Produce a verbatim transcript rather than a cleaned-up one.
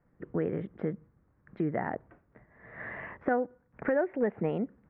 way to, to do that. So for those listening,